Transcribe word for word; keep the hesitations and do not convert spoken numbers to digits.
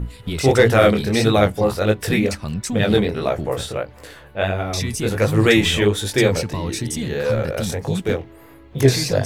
Två karaktärer med lite mindre life bars eller tre med ännu mindre life bars. Sådär. Uh, det är så kallas ratio-systemet i, i uh, S N K-spel. Just det.